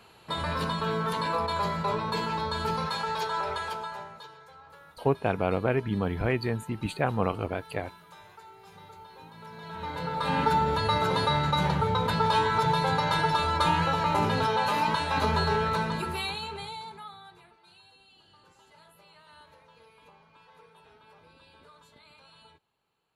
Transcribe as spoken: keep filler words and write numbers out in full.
خود در برابر بیماری‌های جنسی بیشتر مراقبت کرد.